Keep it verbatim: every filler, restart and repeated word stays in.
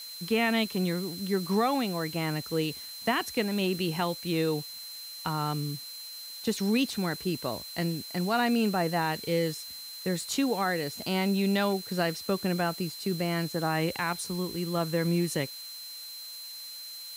organic and you're you're growing organically, that's going to maybe help you um, just reach more people. And and what I mean by that is there's two artists, and you know, because I've spoken about these two bands that I absolutely love their music.